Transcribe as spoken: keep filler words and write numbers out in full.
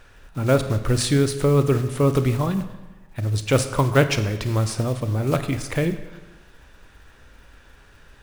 I nursed my pursuers further and further behind, and I was just congratulating myself on my lucky escape